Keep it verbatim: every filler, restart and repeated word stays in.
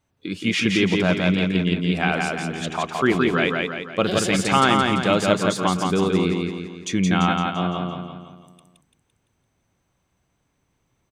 he should be able to have any opinion he has and just talk freely, right? right? But at the same time, he does have responsibility to not um,